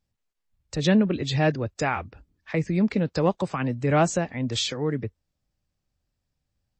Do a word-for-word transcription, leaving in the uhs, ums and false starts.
تجنب الإجهاد والتعب، حيث يمكن التوقف عن الدراسة عند الشعور بالتعب.